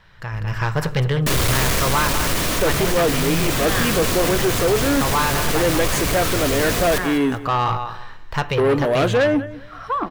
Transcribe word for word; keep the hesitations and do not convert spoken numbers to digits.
การนะคะก็จะเป็นเรื่องดีมากเพราะว่าCaptain like Navy Bucky before Winter Soldier and then next to Captain America is แล้วก็ถ้าเป็น Dora Milaje